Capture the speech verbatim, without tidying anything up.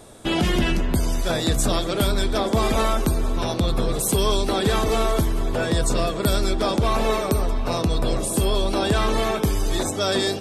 Bəyi çağırın qabağa, hamı dursun ayağa. Bəyi çağırın qabağa, hamı dursun ayağa. Biz bəyin